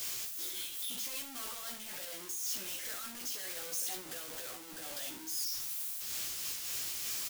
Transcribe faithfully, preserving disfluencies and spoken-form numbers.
He trained local inhabitants to make their own materials and build their own buildings.